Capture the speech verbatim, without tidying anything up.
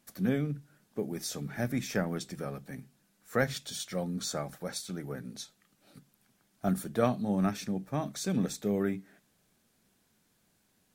Afternoon, but with some heavy showers developing, fresh to strong southwesterly winds. And for Dartmoor National Park, similar story.